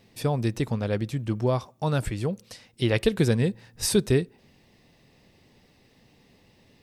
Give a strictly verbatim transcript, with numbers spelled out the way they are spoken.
différent des thés qu'on a l'habitude de boire en infusion. Et il y a quelques années, ce thé